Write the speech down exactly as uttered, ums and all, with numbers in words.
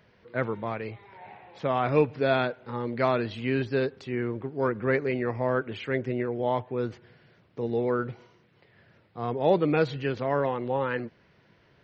everybody. So I hope that um, God has used it to work greatly in your heart, to strengthen your walk with the Lord. Um, all the messages are online.